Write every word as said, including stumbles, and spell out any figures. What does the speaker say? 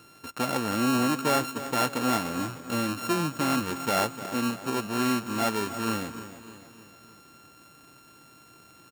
Clavering went across the track alone and soon found herself in the poor bereaved mother's room.